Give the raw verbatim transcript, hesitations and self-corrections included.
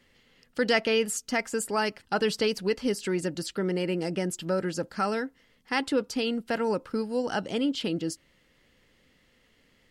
For decades, Texas, like other states with histories of discriminating against voters of color, had to obtain federal approval of any changes.